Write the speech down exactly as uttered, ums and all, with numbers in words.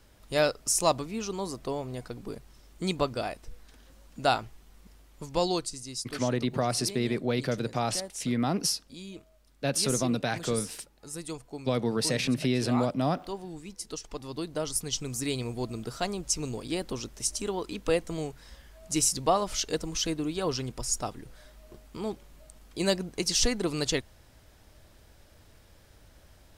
Я слабо вижу, но зато мне как бы не багает. Да. В болоте здесь commodity prices be a bit weak over the past few months. That's sort of on the back of global recession fears and whatnot. То вы увидите то, что под водой даже с ночным зрением и водным дыханием темно. Я это уже тестировал, и поэтому десять баллов этому шейдеру я уже не поставлю. Ну, иногда эти шейдеры в начале